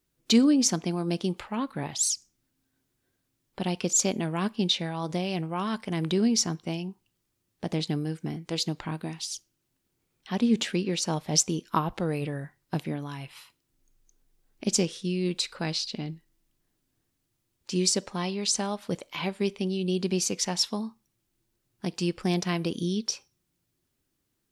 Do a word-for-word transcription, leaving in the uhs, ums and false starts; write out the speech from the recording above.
doing something. We're making progress. But I could sit in a rocking chair all day and rock, and I'm doing something, but there's no movement. There's no progress. How do you treat yourself as the operator of your life? It's a huge question. Do you supply yourself with everything you need to be successful? Like, do you plan time to eat?